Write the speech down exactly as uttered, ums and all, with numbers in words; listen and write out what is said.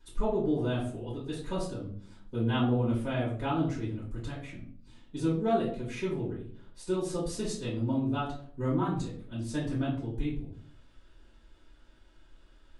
It's probable, therefore, that this custom, though now more an affair of gallantry than of protection, is a relic of chivalry still subsisting among that romantic and sentimental people.